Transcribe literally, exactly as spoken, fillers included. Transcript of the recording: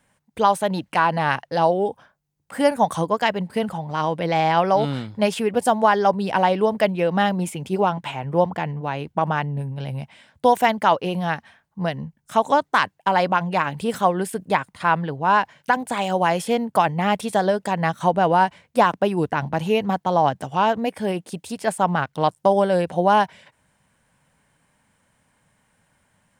เราสนิทกันอ่ะแล้วเพื่อนของเขาก็กลายเป็นเพื่อนของเราไปแล้วแล้วในชีวิตประจำวันเรามีอะไรร่วมกันเยอะมากมีสิ่งที่วางแผนร่วมกันไว้ประมาณนึงอะไรเงี้ยตัวแฟนเก่าเองอ่ะเหมือนเขาก็ตัดอะไรบางอย่างที่เขารู้สึกอยากทำหรือว่าตั้งใจเอาไว้เช่นก่อนหน้าที่จะเลิกกันนะเขาแบบว่าอยากไปอยู่ต่างประเทศมาตลอดแต่ว่าไม่เคยคิดที่จะสมัครลอตโต้เลยเพราะว่า